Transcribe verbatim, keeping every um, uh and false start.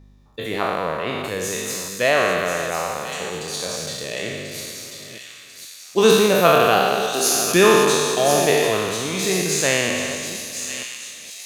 if you have money, because it's very, very large what we discussed today. Well, there's been a further development that's built on Bitcoin using the same